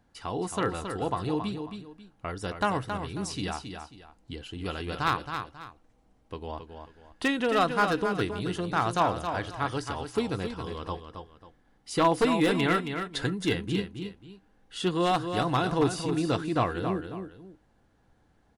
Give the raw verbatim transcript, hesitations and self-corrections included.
乔四儿的左膀右臂，而在道上的名气啊，也是越来越大了。不过，真正让他在东北名声大噪的，还是他和小飞的那场恶斗。小飞原名陈建斌，是和杨馒头齐名的黑道人物。